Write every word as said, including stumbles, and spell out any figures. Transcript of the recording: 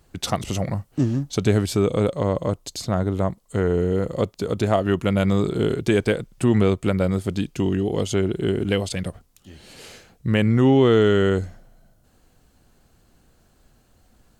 transpersoner. Mm-hmm. Så det har vi siddet og, og, og snakket lidt om. Øh, og, det, og det har vi jo blandt andet, øh, det er der, du er med blandt andet, fordi du jo også øh, laver stand-up. Yeah. Men nu... Øh,